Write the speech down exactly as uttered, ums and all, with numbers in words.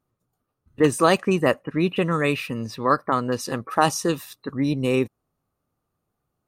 It is likely that three generations worked on this impressive three-nave.